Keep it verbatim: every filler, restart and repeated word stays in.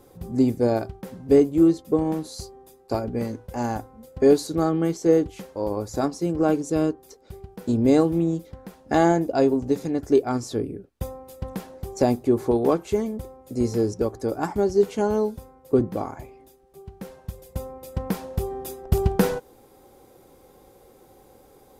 leave a bad response, type in a personal message or something like that, email me, and I will definitely answer you. Thank you for watching. This is Doctor Ahmed's channel. Goodbye.